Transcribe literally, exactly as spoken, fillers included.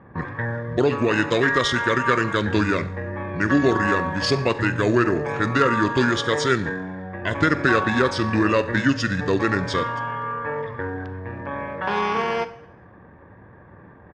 Orok guai eta hogeita sei karrikaren kantoian, negu gorrian gizon batek gauero jendeari otoi eskatzen, aterpea bilatzen duela bilutzirik daudenentzat.